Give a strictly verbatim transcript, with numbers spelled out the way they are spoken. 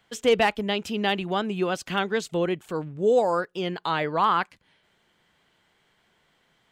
This day back in nineteen ninety-one, the U S Congress voted for war in Iraq.